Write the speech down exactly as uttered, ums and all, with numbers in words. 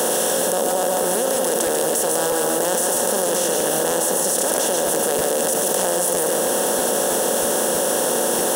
But what we're really doing is allowing massive pollution and massive destruction of the Great Lakes because they're